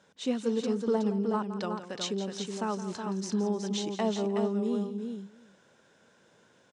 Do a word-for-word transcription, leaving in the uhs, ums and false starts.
She has a little Blenheim lapdog that she loves a thousand times more than she ever will me.